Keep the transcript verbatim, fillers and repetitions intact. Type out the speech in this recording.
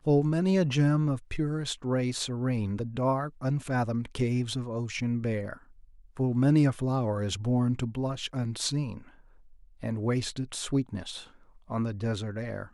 Full many a gem of purest ray serene the dark, unfathomed caves of ocean bear. Full many a flower is born to blush unseen, and waste its sweetness on the desert air.